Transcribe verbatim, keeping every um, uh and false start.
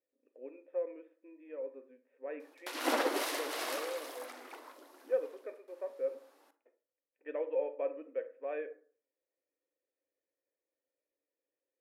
runter müssten die aus der Süd zwei Extreme. Ja, das wird ganz interessant werden. Genauso auch Baden-Württemberg zwei.